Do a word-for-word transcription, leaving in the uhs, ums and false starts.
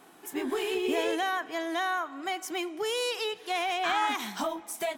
Makes me weak. Your love, your love makes me weak, yeah. I hope that